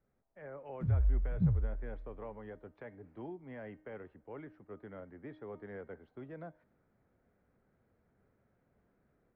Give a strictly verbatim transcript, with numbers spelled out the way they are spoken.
Ε, ο Τζακ Λιού πέρασε από την Αθήνα στον δρόμο για το Τσέγκντου, μια υπέροχη πόλη. Σου προτείνω να τη δεις. Εγώ την είδα τα Χριστούγεννα.